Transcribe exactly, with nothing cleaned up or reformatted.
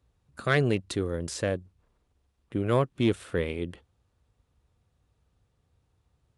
kindly to her and said, "Do not be afraid.